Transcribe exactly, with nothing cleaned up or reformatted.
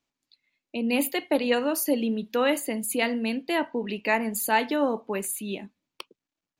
En este período se limitó esencialmente a publicar ensayo o poesía.